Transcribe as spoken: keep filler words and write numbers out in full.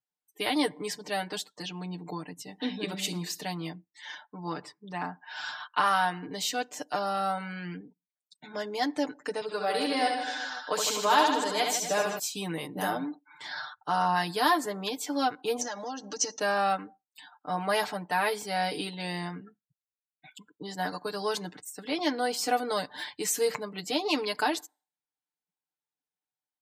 состояние, несмотря на то, что даже мы не в городе mm-hmm. и вообще не в стране. Вот, да. А насчет эм, момента, когда вы говорили, очень важно занять себя рутиной, да? да? А, я заметила, я не знаю, может быть, это моя фантазия или, не знаю, какое-то ложное представление, но и все равно из своих наблюдений, мне кажется,